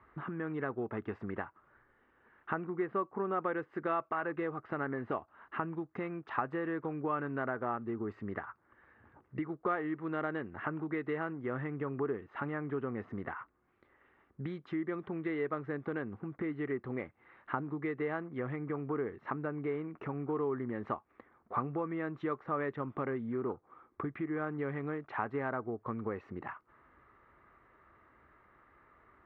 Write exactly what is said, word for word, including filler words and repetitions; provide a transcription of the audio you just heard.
한 명이라고 밝혔습니다. 한국에서 코로나 바이러스가 빠르게 확산하면서 한국행 자제를 권고하는 나라가 늘고 있습니다. 미국과 일부 나라는 한국에 대한 여행 경보를 상향 조정했습니다. 미 질병통제예방센터는 홈페이지를 통해 한국에 대한 여행 경보를 삼 단계인 경고로 올리면서 광범위한 지역사회 전파를 이유로 불필요한 여행을 자제하라고 권고했습니다.